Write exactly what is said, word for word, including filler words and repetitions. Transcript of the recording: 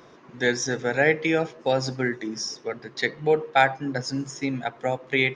There's a variety of possibilities, but the checkerboard pattern doesn't seem appropriate